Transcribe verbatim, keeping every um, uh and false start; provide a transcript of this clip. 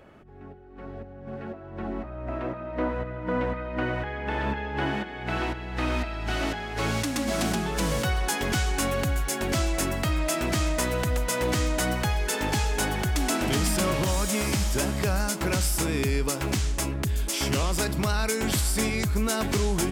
Ти сьогодні така красива, що затьмариш всіх навкруги.